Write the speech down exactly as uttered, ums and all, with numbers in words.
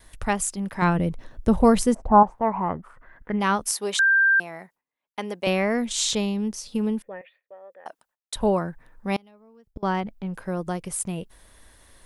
pressed and crowded. The horses tossed their heads, the knout swished in the air, and the bare, shamed human flesh swelled up, tore, ran over with blood, and curled like a snake.